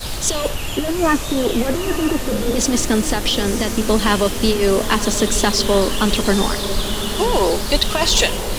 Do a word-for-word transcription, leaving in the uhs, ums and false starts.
So let me ask you, what do you think is the biggest misconception that people have of you as a successful entrepreneur? Oh, good question.